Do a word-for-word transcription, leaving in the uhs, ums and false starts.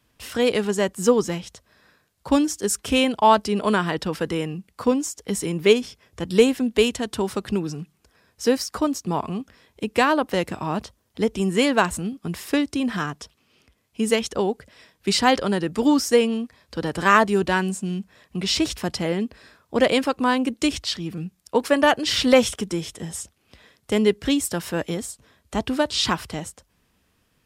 Frei übersetzt so sagt: Kunst ist kein Ort, den Unerhalt zu verdienen. Kunst ist ein Weg, das Leben besser zu verknusen. Selbst Kunst morgen, egal ob welcher Ort, lädt ihn Seel wassen und füllt ihn hart. Hier sagt auch, wie schalt unter de Brus singen, oder das Radio tanzen, ein Geschicht vertellen oder einfach mal ein Gedicht schreiben, auch wenn das ein schlecht Gedicht ist. Denn der Preis dafür ist, dass du was schafft hast.